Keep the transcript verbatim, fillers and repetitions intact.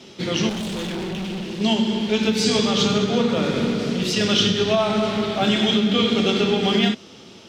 Скажу, ну, это все наша работа, и все наши дела, они будут только до того момента,